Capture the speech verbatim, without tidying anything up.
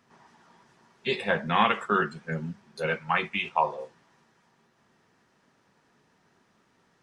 It had not occurred to him that it might be hollow.